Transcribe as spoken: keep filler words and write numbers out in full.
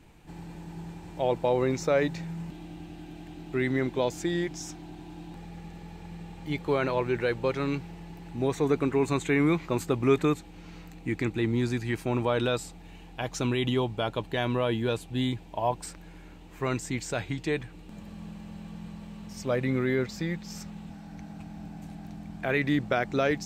All power inside, premium cloth seats, eco and all-wheel drive button. Most of the controls on steering wheel comes with the Bluetooth. You can play music with your phone wireless, X M radio, backup camera, U S B, aux. Front seats are heated. Sliding rear seats, L E D backlights.